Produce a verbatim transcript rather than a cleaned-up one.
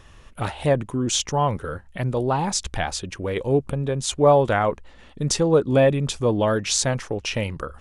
A head grew stronger, and the last passageway opened and swelled out until it led into the large central chamber.